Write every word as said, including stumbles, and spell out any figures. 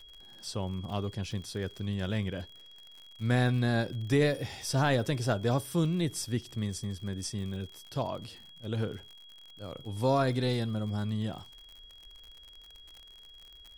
som ja, då kanske inte så jättenya längre. Men det, så här, jag tänker så här, det har funnits viktminskningsmediciner ett tag, eller hur? Det har det. Och vad är grejen med de här nya?